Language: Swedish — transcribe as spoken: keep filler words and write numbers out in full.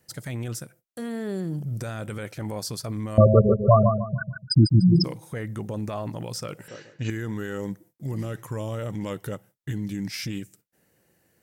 ska fängelser. Mm. Där det verkligen var så, så här mördare, så skägg och bandana var så här, yeah man, when I cry I'm like a Indian chief.